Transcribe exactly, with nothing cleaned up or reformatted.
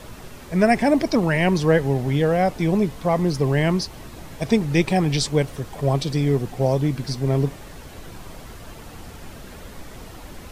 And then I kind of put the Rams right where we are at. The only problem is the Rams, I think they kind of just went for quantity over quality, because when I look